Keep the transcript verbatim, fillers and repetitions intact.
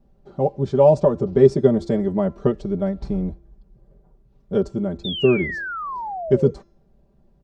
we should all start with a basic understanding of my approach to the nineteen uh, to the nineteen thirties. If the